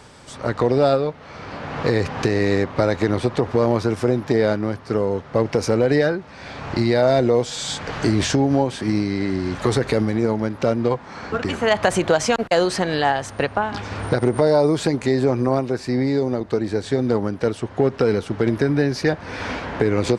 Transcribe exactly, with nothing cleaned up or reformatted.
Acordado este, para que nosotros podamos hacer frente a nuestra pauta salarial y a los insumos y cosas que han venido aumentando. ¿Por qué se da esta situación que aducen las prepagas? Las prepagas aducen que ellos no han recibido una autorización de aumentar sus cuotas de la superintendencia, pero nosotros